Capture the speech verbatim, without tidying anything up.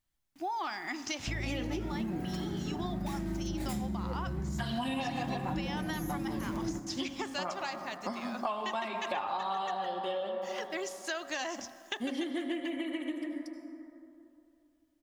warned, if you're anything like me, you will want to eat the whole box. So you will ban them from the house, because that's what I've had to do. Oh my god. They're so good.